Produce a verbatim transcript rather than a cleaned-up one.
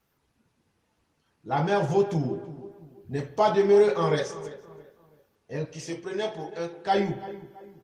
La mère vautour n'est pas demeurée en reste. Elle qui se prenait pour un caillou